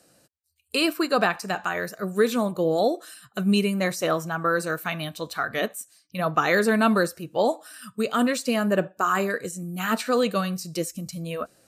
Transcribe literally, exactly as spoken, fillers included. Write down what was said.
If we go back to that buyer's original goal of meeting their sales numbers or financial targets, you know, buyers are numbers people, we understand that a buyer is naturally going to discontinue